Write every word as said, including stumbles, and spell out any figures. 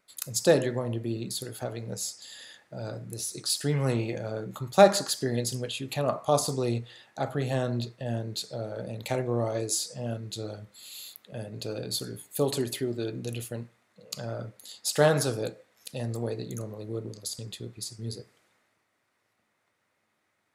Instead, you're going to be sort of having this uh, this extremely uh, complex experience in which you cannot possibly apprehend and uh, and categorize and uh, and uh, sort of filter through the the different uh, strands of it in the way that you normally would when listening to a piece of music.